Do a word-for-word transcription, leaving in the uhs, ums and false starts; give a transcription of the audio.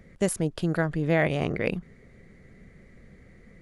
This made King Grumpy very angry.